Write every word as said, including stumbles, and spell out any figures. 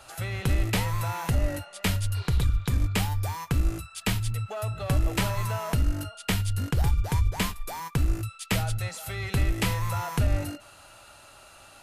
Feel it in my head. It won't go away, no. Got this feeling in my bed.